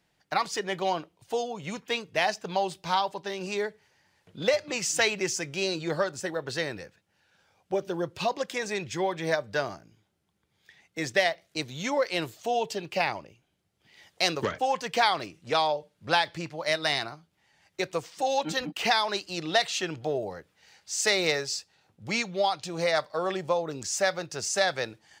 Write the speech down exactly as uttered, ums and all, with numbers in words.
And I'm sitting there going, fool, you think that's the most powerful thing here? Let me say this again. You heard the state representative. What the Republicans in Georgia have done is that if you are in Fulton County, and the right. Fulton County, y'all, black people, Atlanta, if the Fulton mm-hmm. County Election Board says we want to have early voting seven to seven